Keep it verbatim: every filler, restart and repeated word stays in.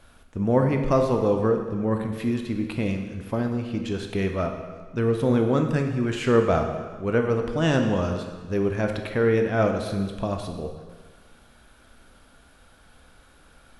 The more he puzzled over it, the more confused he became, and finally he just gave up. There was only one thing he was sure about. Whatever the plan was, they would have to carry it out as soon as possible.